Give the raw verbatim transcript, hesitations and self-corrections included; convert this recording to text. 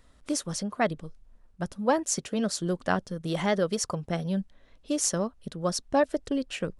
This was incredible, but when Citrinus looked at the head of his companion, he saw it was perfectly true.